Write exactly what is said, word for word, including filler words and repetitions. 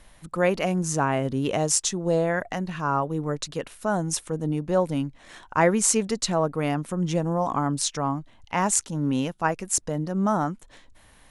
great anxiety as to where and how we were to get funds for the new building, I received a telegram from General Armstrong asking me if I could spend a month